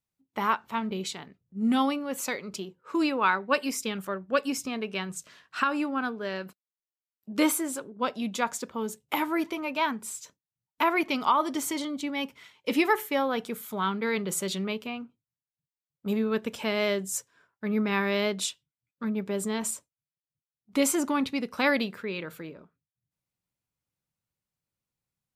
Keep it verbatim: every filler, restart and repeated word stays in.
that foundation, knowing with certainty who you are, what you stand for, what you stand against, how you want to live. This is what you juxtapose everything against. Everything, all the decisions you make. If you ever feel like you flounder in decision-making, maybe with the kids or in your marriage or in your business, this is going to be the clarity creator for you.